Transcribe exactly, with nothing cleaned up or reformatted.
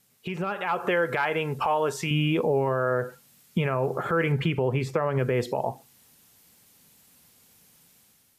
he's not out there guiding policy or, you know, hurting people. He's throwing a baseball.